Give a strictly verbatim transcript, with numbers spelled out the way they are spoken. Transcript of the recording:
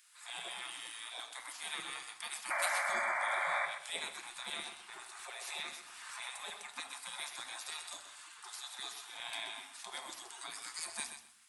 lo que refiere a los detalles fantásticos de la pliegue territorial de nuestras policías, es muy importante todo esto que esto, nosotros eh, sabemos un poco de la gente.